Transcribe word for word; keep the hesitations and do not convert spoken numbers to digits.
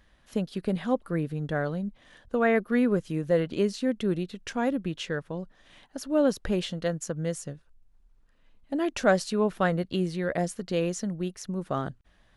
think you can help grieving, darling, though I agree with you that it is your duty to try to be cheerful, as well as patient and submissive. And I trust you will find it easier as the days and weeks move on.